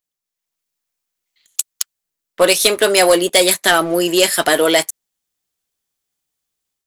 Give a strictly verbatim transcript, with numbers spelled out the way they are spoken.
Por ejemplo, mi abuelita ya estaba muy vieja, paró la